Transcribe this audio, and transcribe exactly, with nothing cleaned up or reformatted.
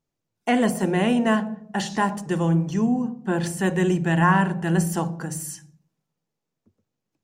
Ella semeina ha stat davon giu per sedeliberar dallas soccas.